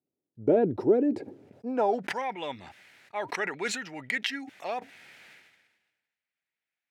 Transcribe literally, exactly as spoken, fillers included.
Bad credit? No problem. Our credit wizards will get you up